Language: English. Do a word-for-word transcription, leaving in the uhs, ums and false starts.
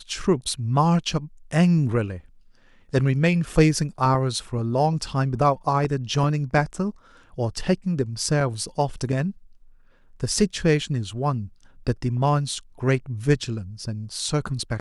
troops march up angrily, then remain facing ours for a long time without either joining battle or taking themselves off again? The situation is one that demands great vigilance and circumspection.